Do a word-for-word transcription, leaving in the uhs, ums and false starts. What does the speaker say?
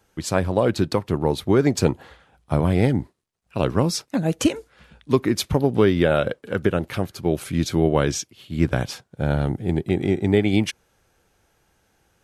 We say hello to Doctor Ros Worthington, O A M. Hello, Ros. Hello, Tim. Look, it's probably uh, a bit uncomfortable for you to always hear that um, in, in, in any interview.